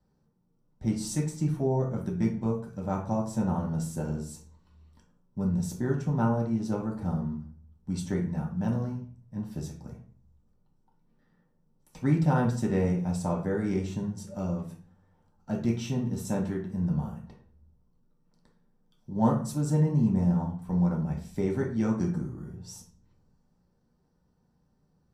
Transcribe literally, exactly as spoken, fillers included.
Page sixty-four of the Big Book of Alcoholics Anonymous says, "When the spiritual malady is overcome, we straighten out mentally and physically." Three times today I saw variations of addiction is centered in the mind. Once was in an email from one of my favorite yoga gurus.